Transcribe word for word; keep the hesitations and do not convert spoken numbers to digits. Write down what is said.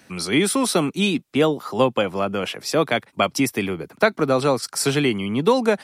за Иисусом и пел, хлопая в ладоши. Все, как баптисты любят. Так продолжалось, к сожалению, недолго.